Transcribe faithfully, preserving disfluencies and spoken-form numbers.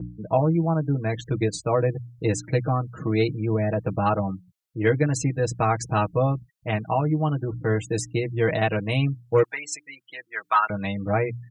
And all you want to do next to get started is click on Create New Ad at the bottom. You're going to see this box pop up, and all you want to do first is give your ad a name, or basically give your bot a name, right?